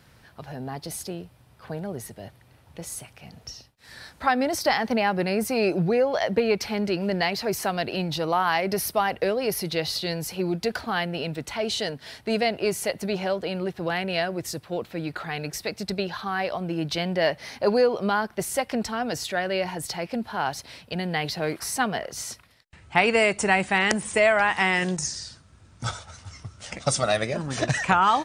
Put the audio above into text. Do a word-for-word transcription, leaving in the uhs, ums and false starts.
of Her Majesty Queen Elizabeth the Second. Prime Minister Anthony Albanese will be attending the NATO summit in July, despite earlier suggestions he would decline the invitation. The event is set to be held in Lithuania, with support for Ukraine expected to be high on the agenda. It will mark the second time Australia has taken part in a NATO summit. Hey there, Today fans, Sarah and... What's my name again? Oh my God. Carl.